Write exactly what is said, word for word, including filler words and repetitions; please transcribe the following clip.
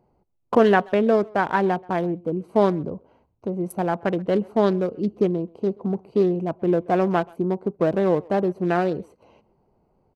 con la pelota a la pared del fondo. Entonces está la pared del fondo y tiene que como que la pelota lo máximo que puede rebotar es una vez.